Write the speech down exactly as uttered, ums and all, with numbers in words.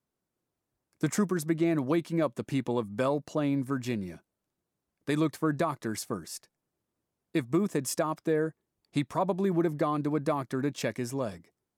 The troopers began waking up the people of Belle Plaine, Virginia. They looked for doctors first. If Booth had stopped there, he probably would have gone to a doctor to check his leg,